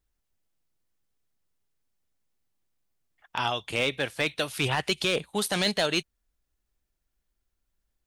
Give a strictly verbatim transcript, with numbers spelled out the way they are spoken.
Ah, ok, perfecto. Fíjate que justamente ahorita